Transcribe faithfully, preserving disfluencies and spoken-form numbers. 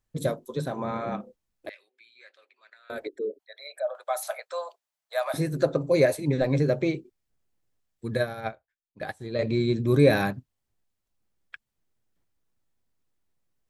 dicampurnya sama kayak ubi atau gimana gitu. Jadi kalau dipasak itu ya masih tetap tempoyak sih bilangnya sih, tapi udah nggak asli lagi durian.